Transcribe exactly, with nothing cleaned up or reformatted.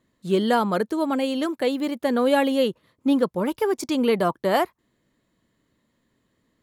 எல்லா மருத்துவமனையிலும் கை விரித்த நோயாளியை நீங்க பொழைக்க வச்சுட்டீங்களே டாக்டர்.